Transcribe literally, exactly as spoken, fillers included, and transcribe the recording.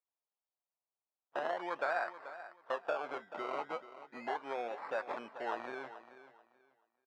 And we're back. Hope that was a good mid-roll section for you.